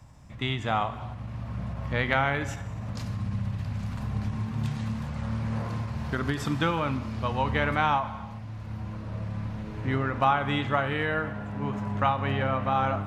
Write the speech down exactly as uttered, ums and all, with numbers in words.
these out. Okay guys? Gonna be some doing, but we'll get them out. If you were to buy these right here, ooh, probably uh, about